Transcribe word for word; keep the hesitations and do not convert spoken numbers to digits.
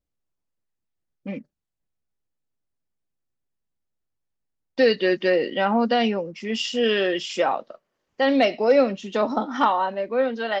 嗯，对对对，然后但永居是需要的，但是美国永居就很好啊，美国永居来